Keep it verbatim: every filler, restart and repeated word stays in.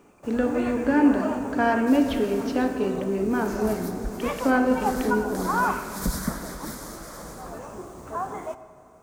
I lobo Uganda kare me cwer cako i dwe me angwen tutwale ki tung kumalo.